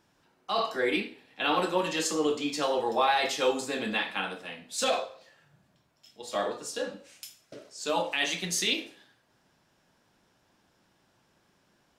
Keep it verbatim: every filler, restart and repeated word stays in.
upgrading, and I want to go into just a little detail over why I chose them and that kind of a thing. So, we'll start with the stem. So, as you can see,